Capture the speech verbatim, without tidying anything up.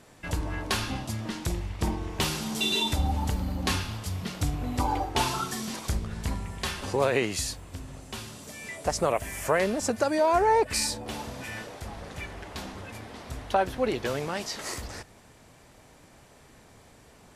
Please. That's not a friend, that's a W R X. Tobes, what are you doing, mate?